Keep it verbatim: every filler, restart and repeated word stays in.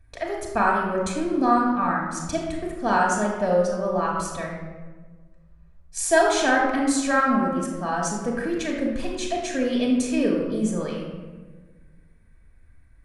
of its body were two long arms tipped with claws like those of a lobster. So sharp and strong were these claws that the creature could pitch a tree in two easily.